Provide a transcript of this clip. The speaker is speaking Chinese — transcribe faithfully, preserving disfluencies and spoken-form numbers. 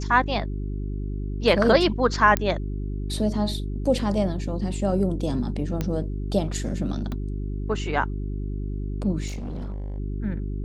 插电，也可以不插电。所以它是不插电的时候，它需要用电吗？比如说说电池什么的？不需要。不需要。嗯。